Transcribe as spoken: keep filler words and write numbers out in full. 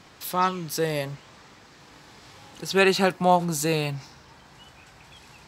Fahren und sehen. Das werde ich halt morgen sehen.